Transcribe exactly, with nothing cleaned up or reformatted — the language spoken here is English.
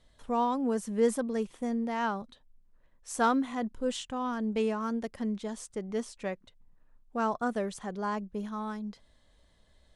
throng was visibly thinned out. Some had pushed on beyond the congested district, while others had lagged behind.